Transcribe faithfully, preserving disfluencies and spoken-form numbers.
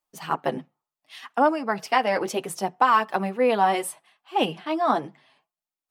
happen. And when we work together, we take a step back and we realize, hey, hang on,